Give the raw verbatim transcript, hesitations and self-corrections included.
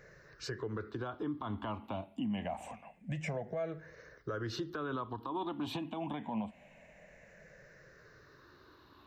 se convertirá en pancarta y megáfono. Dicho lo cual, la visita de la portavoz representa un reconocimiento